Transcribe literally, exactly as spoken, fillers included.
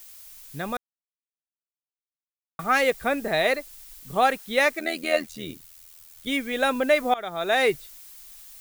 नमस्कार, अहाँ एखन धरि घर किएक नहि गेल छी? की विलम्ब नहि भऽ रहल अछि?